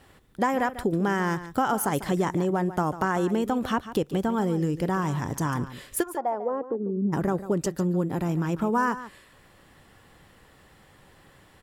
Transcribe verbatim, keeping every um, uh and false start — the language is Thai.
ได้รับถุงมาก็เอาใส่ขยะในวันต่อไปไม่ต้องพับเก็บไม่ต้องอะไรเลยก็ได้ค่ะอาจารย์ซึ่งแสดงว่าตรงนี้เนี่ยเราควรจะกังวลอะไรไหมเพราะว่า